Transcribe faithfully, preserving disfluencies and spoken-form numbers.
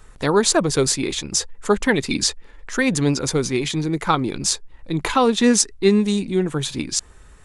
There were sub-associations, fraternities, tradesmen's associations in the communes, and colleges in the universities.